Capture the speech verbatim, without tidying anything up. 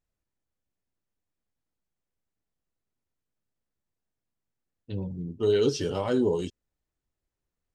嗯，对，而且它还有一